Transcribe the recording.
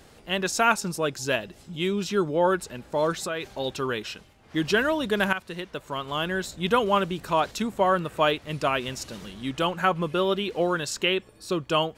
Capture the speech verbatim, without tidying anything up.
And assassins like Zed, use your wards and Farsight alteration. You're generally going to have to hit the frontliners. You don't want to be caught too far in the fight and die instantly. You don't have mobility or an escape, so don't